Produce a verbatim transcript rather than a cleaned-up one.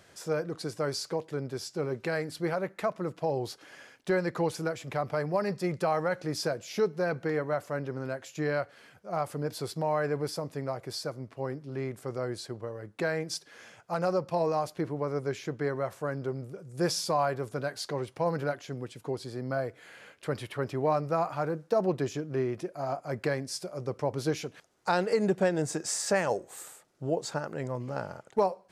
So it looks as though Scotland is still against. We had a couple of polls during the course of the election campaign. One indeed directly said, should there be a referendum in the next year? Uh, from Ipsos Mori, there was something like a seven-point lead for those who were against. Another poll asked people whether there should be a referendum this side of the next Scottish Parliament election, which of course is in May twenty twenty-one. That had a double-digit lead uh, against uh, the proposition. And independence itself, what's happening on that? Well,